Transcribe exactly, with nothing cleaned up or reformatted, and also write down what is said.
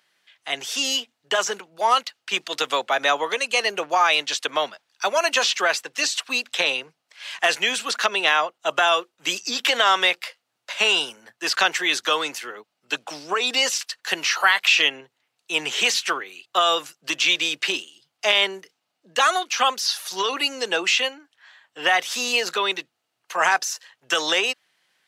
And he doesn't want people to vote by mail. We're going to get into why in just a moment. I want to just stress that this tweet came as news was coming out about the economic pain this country is going through, the greatest contraction in history of the G D P. And Donald Trump's floating the notion that he is going to perhaps delay